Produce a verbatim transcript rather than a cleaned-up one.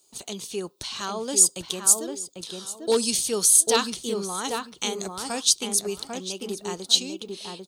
and feel powerless, and feel against, powerless them, against them, or you feel stuck you feel in life stuck and in approach life things and with approach a negative attitude, a negative attitude,